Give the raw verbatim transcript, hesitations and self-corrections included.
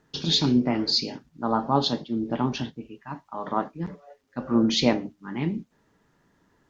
La nostra sentència, de la qual s'adjuntarà un certificat al rotlle que pronunciem, manem.